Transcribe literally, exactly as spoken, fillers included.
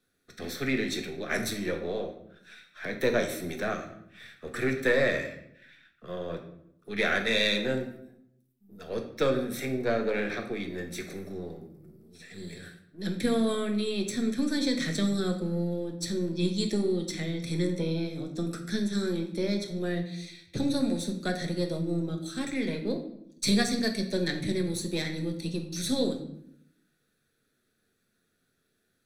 더 소리를 지르고 앉으려고 할 때가 있습니다. 어, 그럴 때 어, 우리 아내는 어떤 생각을 하고 있는지 궁금합니다. 남편이 참 평상시에 다정하고 참 얘기도 잘 되는데 어떤 극한 상황일 때 정말 평소 모습과 다르게 너무 막 화를 내고 제가 생각했던 남편의 모습이 아니고 되게 무서운